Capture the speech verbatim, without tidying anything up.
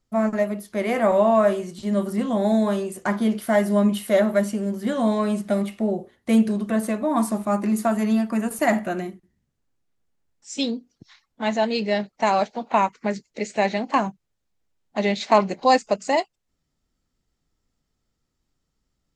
uma leva de super-heróis, de novos vilões. Aquele que faz o Homem de Ferro vai ser um dos vilões. Então, tipo, tem tudo pra ser bom. Só falta eles fazerem a coisa certa, né? Sim, mas amiga, tá ótimo o papo, mas eu vou precisar jantar. A gente fala depois, pode ser?